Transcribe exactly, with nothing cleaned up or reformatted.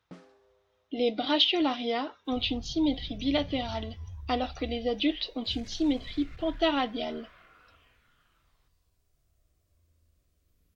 Les Brachyolarias ont une symétrie bilatérale, alors que les adultes ont une symétrie pentaradiale.